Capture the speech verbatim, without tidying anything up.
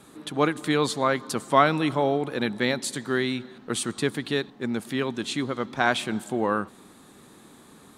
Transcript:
to what it feels like to finally hold an advanced degree or certificate in the field that you have a passion for.